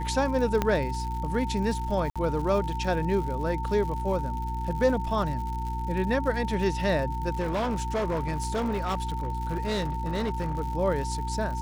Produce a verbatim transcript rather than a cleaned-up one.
excitement of the race, of reaching this point where the road to Chattanooga lay clear before them, had been upon him. It had never entered his head that their long struggle against so many obstacles could end in anything but glorious success.